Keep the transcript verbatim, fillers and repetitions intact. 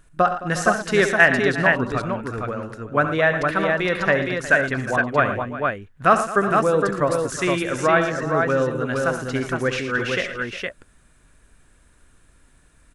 But necessity of end is not repugnant to the will, when the end cannot be attained except in one way. Thus from the will to cross the sea arises in the will the necessity to wish for a ship.